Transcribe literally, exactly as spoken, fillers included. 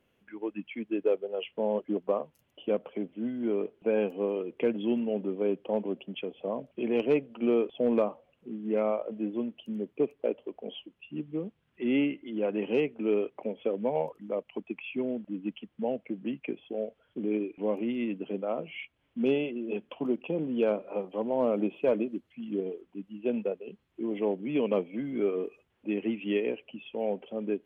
Bureau d'études et d'aménagement urbain qui a prévu euh, vers euh, quelle zone on devait étendre Kinshasa. Et les règles sont là. Il y a des zones qui ne peuvent pas être constructibles et il y a des règles concernant la protection des équipements publics, qui sont les voiries et drainages, mais pour lequel il y a vraiment un laisser-aller depuis euh, des dizaines d'années. Et aujourd'hui, on a vu euh, des rivières qui sont en train d'être